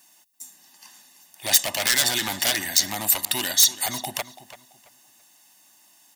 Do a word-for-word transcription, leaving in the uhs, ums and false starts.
Les papereres alimentàries i manufactures han ocupat